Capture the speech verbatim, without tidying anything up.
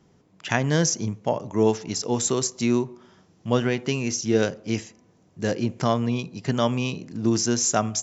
China's import growth is also still moderating this year if the economy loses some